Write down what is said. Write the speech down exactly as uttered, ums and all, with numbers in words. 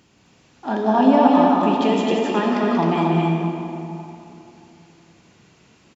A lawyer or preachers declined to comment.